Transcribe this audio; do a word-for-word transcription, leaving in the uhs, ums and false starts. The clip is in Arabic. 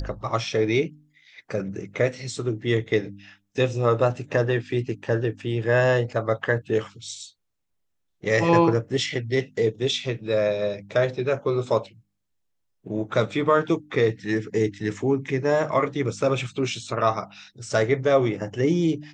كانت بعشرة جنيه. كان كانت حصته كبيرة كده، تفضل بقى تتكلم فيه تتكلم فيه لغاية لما الكارت يخلص. يعني احنا كنا اه. بنشحن نت بنشحن آه، الكارت ده كل فترة. وكان في برضه ك- تليف- آه، تليفون كده أرضي، بس أنا ما شفتوش الصراحة، بس عجبني أوي. هتلاقيه